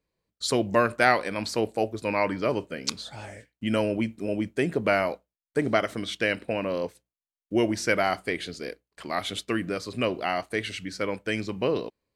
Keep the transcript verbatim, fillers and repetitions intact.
so burnt out and I'm so focused on all these other things. Right. You know, when we when we think about think about it from the standpoint of where we set our affections at. Colossians three lets us know our affections should be set on things above.